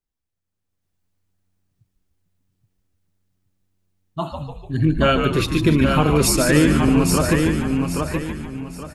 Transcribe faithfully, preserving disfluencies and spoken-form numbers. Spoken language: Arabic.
صح. انت بتشتكي من حر الصعيد المطرقي.